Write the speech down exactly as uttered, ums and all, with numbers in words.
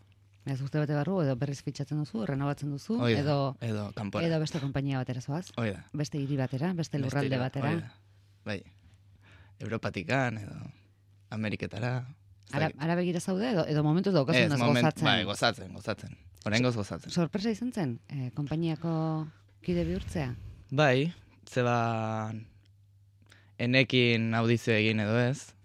Ez urte bete barru, edo berriz fitxatzen duzu, renovatzen duzu, oida, edo, edo, edo beste konpainia batera zoaz. Oida. Beste hiri batera, beste lurralde batera. Oida. Bai, Europatikan, edo Ameriketara. Ara, ara begira zaude, edo, edo momentu daukazen daz moment, gozatzen. Bai, gozatzen, gozatzen. Horengoz gozatzen. Sorpresa izan zen, eh, konpainiako kide bihurtzea? Bai, zeba enekin audizio egin edo ez,